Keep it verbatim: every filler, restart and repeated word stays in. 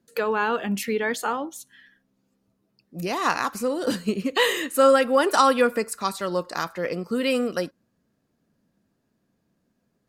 go out and treat ourselves? Yeah, absolutely. So like once all your fixed costs are looked after, including like